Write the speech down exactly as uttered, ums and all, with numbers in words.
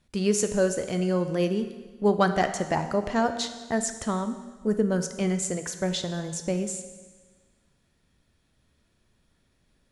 "Do you suppose that any old lady will want that tobacco pouch?" asked Tom, with the most innocent expression on his face.